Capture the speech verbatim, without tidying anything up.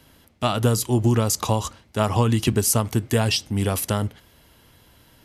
بعد از عبور از کاخ در حالی که به سمت دشت می رفتن